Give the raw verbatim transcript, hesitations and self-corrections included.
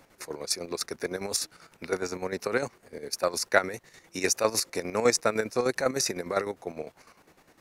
información, los que tenemos redes de monitoreo, eh, estados C A M E y estados que no están dentro de C A M E, sin embargo, como